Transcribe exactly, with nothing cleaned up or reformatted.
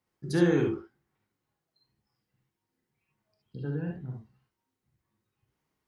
do. Did I do it? No.